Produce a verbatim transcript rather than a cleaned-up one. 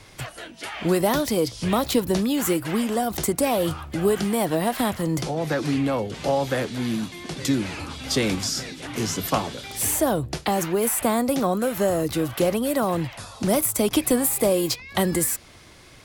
Without it, much of the music we love today would never have happened. All that we know, all that we do, James is the father. So, as we're standing on the verge of getting it on, let's take it to the stage and discuss